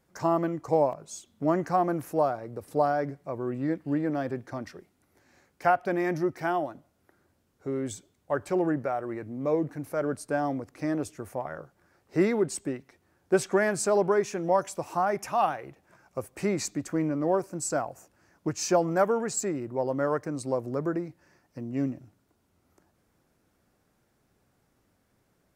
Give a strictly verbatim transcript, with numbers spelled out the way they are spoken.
common cause, one common flag, the flag of a reunited country. Captain Andrew Cowan, whose artillery battery had mowed Confederates down with canister fire, he would speak, "This grand celebration marks the high tide of peace between the North and South, which shall never recede while Americans love liberty and union."